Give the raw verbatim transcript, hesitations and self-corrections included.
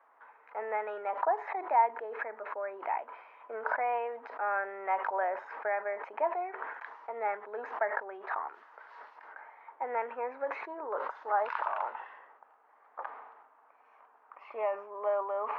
and then a necklace her dad gave her before he died, engraved on necklace forever together, and then blue sparkly toms. And then here's what she looks like. Oh. She has little, little